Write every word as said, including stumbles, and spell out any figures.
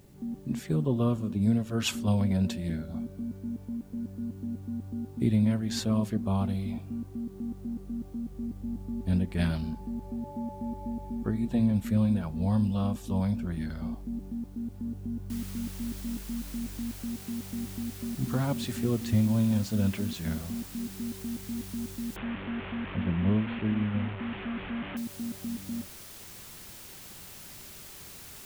and feel the love of the universe flowing into you, feeding every cell of your body, and again, breathing and feeling that warm love flowing through you. And perhaps you feel it tingling as it enters you, as it moves through you,